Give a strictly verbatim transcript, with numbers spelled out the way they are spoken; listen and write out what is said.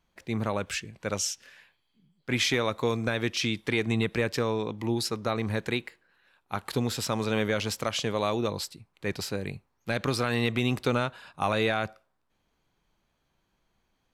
k tým hra lepšie. Teraz prišiel ako najväčší triedny nepriateľ Blues a dal im hat-trick a k tomu sa samozrejme viaže strašne veľa udalostí v tejto sérii. Najprv zranenie Binningtona, ale ja